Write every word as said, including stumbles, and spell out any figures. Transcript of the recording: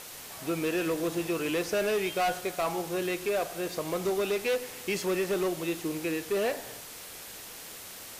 जो मेरे लोगों से जो रिलेशन है विकास के कामों को लेके, अपने संबंधों को लेके, इस वजह से लोग मुझे चुन के देते हैं।